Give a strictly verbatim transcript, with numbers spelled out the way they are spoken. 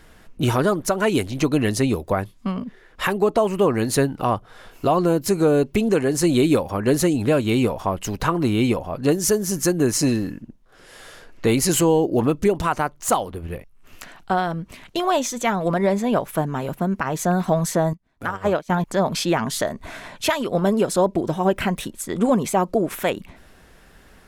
你好像张开眼睛就跟人参有关。嗯，韩国到处都有人参啊，然后呢，这个冰的人参也有哈，人参饮料也有哈，煮汤的也有哈。人参是真的是，等于是说我们不用怕它燥，对不对？嗯，因为是这样，我们人参有分嘛，有分白参、红参。然后还有像这种西洋参，像我们有时候补的话会看体质，如果你是要固肺，